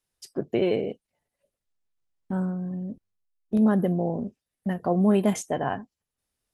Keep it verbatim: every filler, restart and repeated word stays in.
しくて、あー今でもなんか思い出したら